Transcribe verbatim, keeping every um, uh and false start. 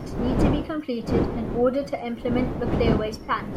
need to be completed in order to implement the Clearways Plan.